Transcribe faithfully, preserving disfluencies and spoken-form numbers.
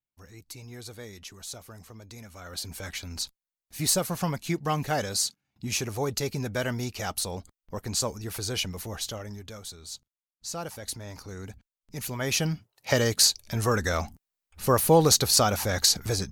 over eighteen years of age who are suffering from adenovirus infections. If you suffer from acute bronchitis, you should avoid taking the Better Me capsule or consult with your physician before starting your doses. Side effects may include inflammation, headaches, and vertigo. For a full list of side effects, visit